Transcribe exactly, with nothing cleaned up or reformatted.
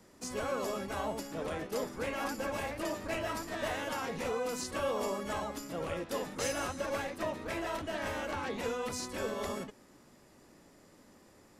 To know the way to freedom, the way to freedom that I used to know. The way to freedom, the way to freedom that I used to know.